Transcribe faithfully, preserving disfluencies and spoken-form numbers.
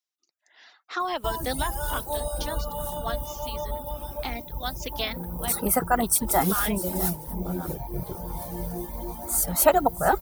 However, the left lasted just one season, and once again, when 이 색깔은 진짜 안 이쁜데. 셔려볼까요?